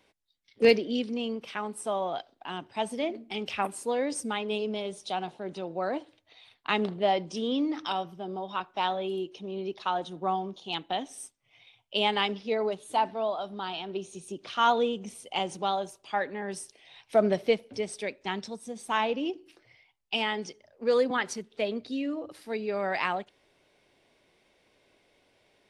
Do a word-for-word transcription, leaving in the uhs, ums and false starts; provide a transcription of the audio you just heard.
Good evening, Council uh, President and Councilors. My name is Jennifer DeWorth. I'm the Dean of the Mohawk Valley Community College Rome campus, and I'm here with several of my M V C C colleagues as well as partners from the fifth District Dental Society, and really want to thank you for your allocation